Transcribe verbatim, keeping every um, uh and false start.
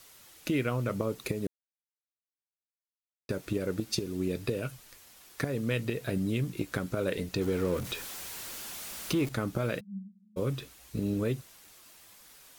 ki roundabout Kenya piero abich wi adek ka imede anyim i Kampala Entebbe Road. Ki Kampala Road ng'wech